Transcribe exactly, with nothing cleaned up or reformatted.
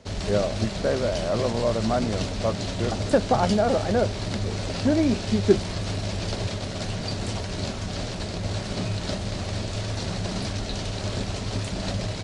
Yeah, you save a hell of a lot of money on the fucking strip. I know, I know. It's really stupid.